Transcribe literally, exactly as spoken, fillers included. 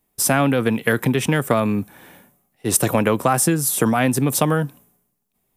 sound of an air conditioner from his Taekwondo classes reminds him of summer.